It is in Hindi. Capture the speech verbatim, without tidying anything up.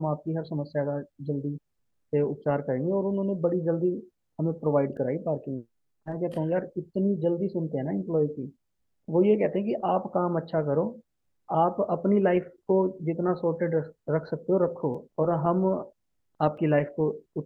हम आपकी हर समस्या का जल्दी से उपचार करेंगे। और उन्होंने बड़ी जल्दी हमें प्रोवाइड कराई पार्किंग। मैं कहता हूँ यार इतनी जल्दी सुनते हैं ना एम्प्लॉय की। वो ये कहते हैं कि आप काम अच्छा करो, आप अपनी लाइफ को जितना सॉर्टेड रख सकते हो रखो, और हम आपकी लाइफ को